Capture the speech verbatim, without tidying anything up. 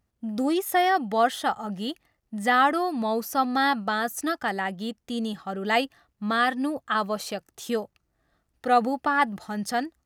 दुई सय वर्षअघि जाडो मौसममा बाँच्नका लागि तिनीहरूलाई मार्नु आवश्यक थियो, प्रभुपाद भन्छन्।